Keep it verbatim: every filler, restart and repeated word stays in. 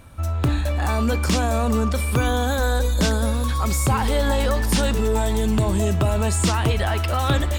I'm the clown with the frown. I'm sat here late October and you're not here by my side. I can't